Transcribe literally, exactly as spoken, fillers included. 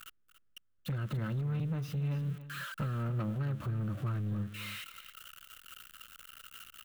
对啊，对啊，因为那些呃老外朋友的话，你